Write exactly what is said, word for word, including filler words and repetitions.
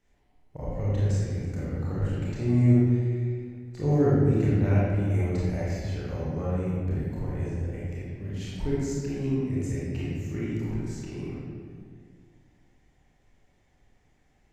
While protests against government corruption continue, it's over a week of not being able to access your own money. Bitcoin isn't a get-rich-quick scheme. It's a get-free-quick scheme.